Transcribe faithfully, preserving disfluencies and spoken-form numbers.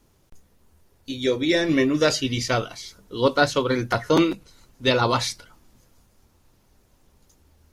Y llovía en menudas irisadas, gotas sobre el tazón de alabastro.